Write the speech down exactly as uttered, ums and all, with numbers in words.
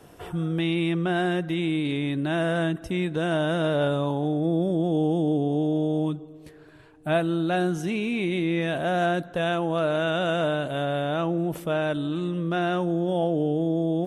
مدينة داود الذي أتى وأوفى الموعود